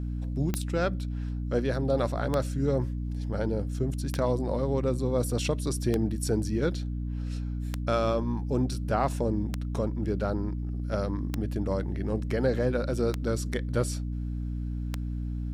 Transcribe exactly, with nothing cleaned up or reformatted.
gebootstrapped, weil wir haben dann auf einmal für, ich meine, fünfzigtausend Euro oder sowas das Shop-System lizenziert. Ähm, und davon konnten wir dann ähm, mit den Leuten gehen. Und generell, also das, das